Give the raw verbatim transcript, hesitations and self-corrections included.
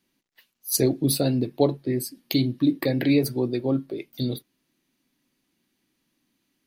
Se usa en deportes que implican riesgo de golpe en los